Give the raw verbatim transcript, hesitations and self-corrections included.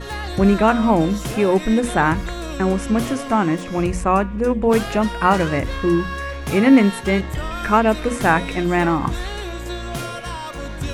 When he got home, he opened the sack and was much astonished when he saw a little boy jump out of it, who, in an instant, caught up the sack and ran off.